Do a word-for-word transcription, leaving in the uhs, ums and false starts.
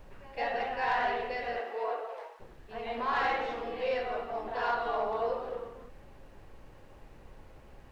Cada cara e cada corpo, em mais um dedo apontava ao outro,